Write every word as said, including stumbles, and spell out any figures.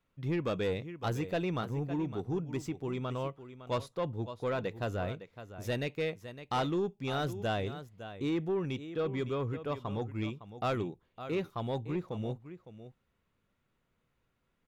বৃদ্ধিৰ বাবে আজিকালি মানুহবোৰো বহুত বেছি পৰিমাণৰ কষ্ট ভোগ কৰা দেখা যায় যেনেকে আলু পিয়াজ দাইল এইবোৰ নিত্য ব্যৱহৃত সামগ্ৰী আৰু এই সামগ্ৰীসমূহ